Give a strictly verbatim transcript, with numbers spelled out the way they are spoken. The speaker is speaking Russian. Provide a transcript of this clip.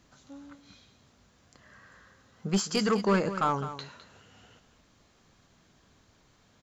ввести другой аккаунт.